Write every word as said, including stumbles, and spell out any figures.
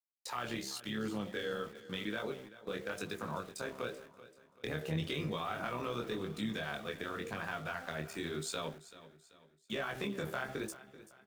Tajay Spears went there, maybe that would, like, that's a different archetype, but they have Kenny Gainwell. I, I don't know that they would do that. Like, they already kind of have that guy too. So, yeah, I think the fact that it's